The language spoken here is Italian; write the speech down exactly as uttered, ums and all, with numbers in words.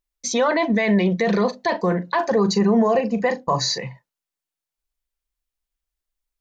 La sessione venne interrotta con atroce rumore di percosse.